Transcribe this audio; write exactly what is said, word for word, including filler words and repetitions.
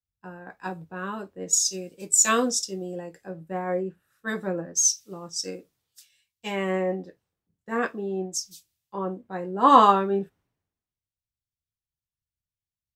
uh, about this suit. It sounds to me like a very frivolous lawsuit. And that means on by law, I mean,